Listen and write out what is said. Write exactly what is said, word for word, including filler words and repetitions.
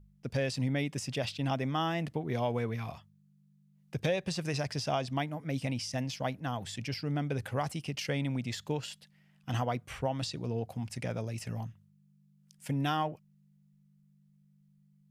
the person who made the suggestion had in mind, but we are where we are. The purpose of this exercise might not make any sense right now, so just remember the Karate Kid training we discussed and how I promise it will all come together later on. For now,